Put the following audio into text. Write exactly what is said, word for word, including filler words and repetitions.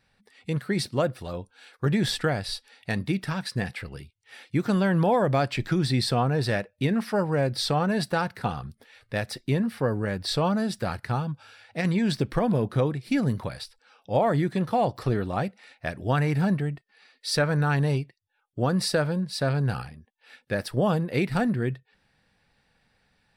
Increase blood flow, reduce stress, and detox naturally. You can learn more about jacuzzi saunas at infrared saunas dot com. That's infrared saunas dot com, and use the promo code HealingQuest. Or you can call Clearlight at one eight hundred, seven nine eight, one seven seven nine. That's one eight hundred